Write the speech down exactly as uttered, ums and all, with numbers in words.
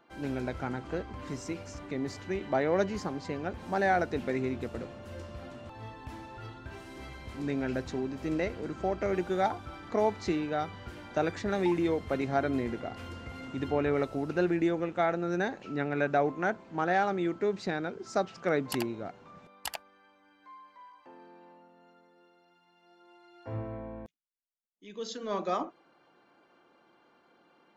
നിങ്ങളുടെ കണക്ക്, physics, chemistry, biology സംശയങ്ങൾ മലയാളത്തിൽ പരിഹരിക്കപ്പെടും. നിങ്ങളുടെ ചോദ്യത്തിൻ്റെ ഒരു ഫോട്ടോ എടുക്കുക, ക്രോപ്പ് ചെയ്യുക, തലക്ഷണ വീഡിയോ പരിഹാരം നേടുക. ഇതുപോലെയുള്ള കൂടുതൽ വീഡിയോകൾ കാണുന്നതിന് ഞങ്ങളുടെ ഡൗട്ട് നട്ട് മലയാളം യൂട്യൂബ് ചാനൽ സബ്സ്ക്രൈബ് ചെയ്യുക. ഈ ക്വസ്റ്റ്യൻ നോക്കാം.